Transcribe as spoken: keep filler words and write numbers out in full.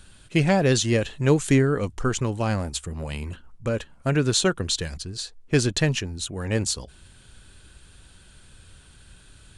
He had as yet no fear of personal violence from Wayne, but under the circumstances, his attentions were an insult.